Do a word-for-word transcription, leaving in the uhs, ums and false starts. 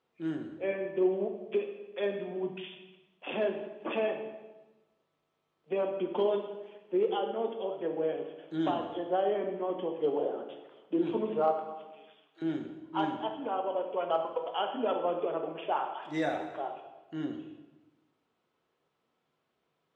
mm. and the, the and would have spent them because they are not of the world, mm. but as I am not of the world. Mm. Mm. Asingabo abantwana asingabo abantwana bomhlaba. Yeah. Mm.